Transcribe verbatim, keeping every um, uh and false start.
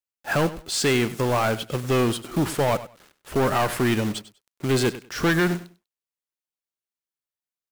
Help save the lives of those who fought for our freedoms. Visit triggered